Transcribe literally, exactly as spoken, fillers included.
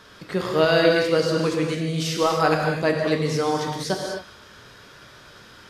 écureuils, les oiseaux. Moi, je mets des nichoirs à la campagne pour les mésanges et tout ça.